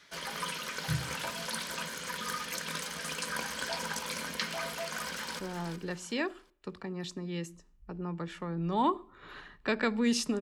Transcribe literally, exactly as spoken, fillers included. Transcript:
Для всех тут, конечно, есть одно большое «но», как обычно.